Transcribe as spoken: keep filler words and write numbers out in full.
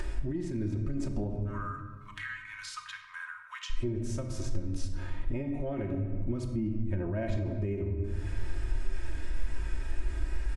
Reason is a principle of order appearing in a subject matter which, in its subsistence and quantity, must be an irrational datum.